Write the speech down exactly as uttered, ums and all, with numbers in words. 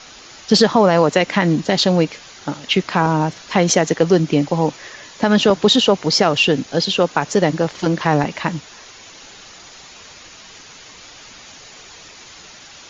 这是后来我在看在圣维啊去看看一下这个论点过后，他们说不是说不孝顺，而是说把这两个分开来看。